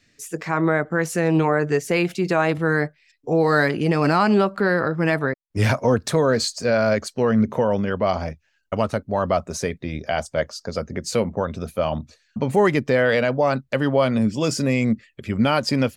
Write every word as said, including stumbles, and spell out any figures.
it's the camera person or the safety diver or, you know, an onlooker or whatever. Yeah, or a tourist uh, exploring the coral nearby. I want to talk more about the safety aspects because I think it's so important to the film. Before we get there, and I want everyone who's listening, if you've not seen the